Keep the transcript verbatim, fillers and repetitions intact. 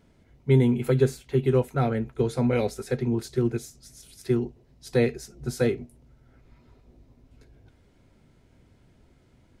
Meaning if I just take it off now and go somewhere else, the setting will still this still stay the same.